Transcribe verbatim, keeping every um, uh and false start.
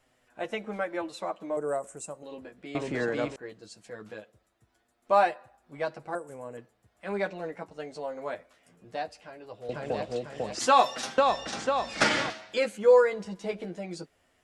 I think we might be able to swap the motor out for something a little bit beefier and upgrade this a fair bit. But we got the part we wanted, and we got to learn a couple things along the way. That's kind of the whole point. Whole point. So, so, so, if you're into taking things